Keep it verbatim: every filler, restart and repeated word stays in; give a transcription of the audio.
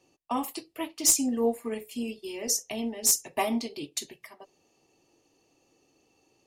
After practicing law for a few years, Amos abandoned it to become a